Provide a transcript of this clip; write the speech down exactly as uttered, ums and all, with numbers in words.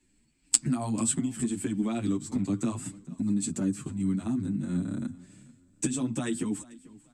Nou, als ik me niet vergis, in februari loopt het contract af. En dan is het tijd voor een nieuwe naam. En uh, het is al een tijdje over...